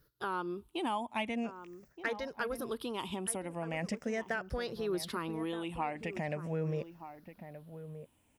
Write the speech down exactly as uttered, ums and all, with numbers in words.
Um, you know, I didn't, um, you know, I didn't, I, I wasn't didn't, looking at him sort of romantically at that point. He was trying really hard to kind of woo me.